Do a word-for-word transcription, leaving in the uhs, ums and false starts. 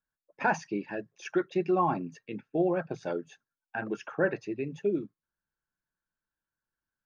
Paskey had scripted lines in four episodes and was credited in two.